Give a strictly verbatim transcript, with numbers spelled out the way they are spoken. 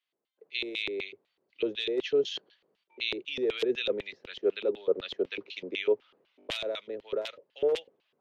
eh, los derechos eh, y deberes de la Administración de la Gobernación del Quindío para mejorar o